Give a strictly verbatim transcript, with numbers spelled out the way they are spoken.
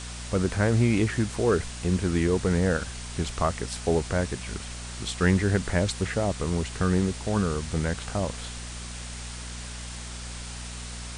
By the time he issued forth into the open air, his pockets full of packages, the stranger had passed the shop and was turning the corner of the next house.